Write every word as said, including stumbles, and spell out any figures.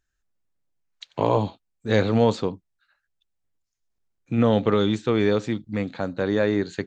Oh, hermoso. No, pero he visto videos y me encantaría ir. Sé